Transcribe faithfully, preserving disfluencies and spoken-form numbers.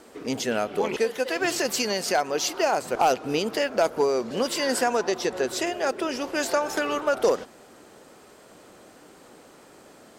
incinerator. Cred că trebuie să ținem seama și de asta. Altminte, dacă nu ținem seama de cetățeni, atunci lucrurile stau în felul următor.